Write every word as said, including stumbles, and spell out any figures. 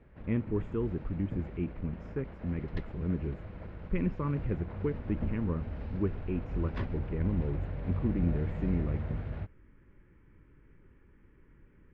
and for stills it produces eight point six megapixel images. Panasonic has equipped the camera with eight selectable gamma modes, including their cine-like